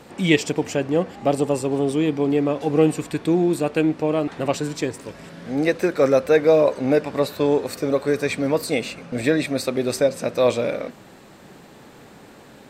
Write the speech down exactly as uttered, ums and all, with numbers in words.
i jeszcze poprzednio, bardzo Was zobowiązuje, bo nie ma obrońców tytułu, zatem pora na Wasze zwycięstwo. Nie tylko dlatego, my po prostu w tym roku jesteśmy mocniejsi. Wzięliśmy sobie do serca to, że